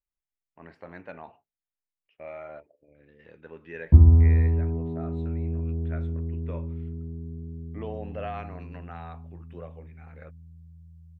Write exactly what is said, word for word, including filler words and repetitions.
Onestamente no. Cioè, eh, devo dire che gli anglosassoni, non- cioè, soprattutto Londra, non, non ha cultura culinaria.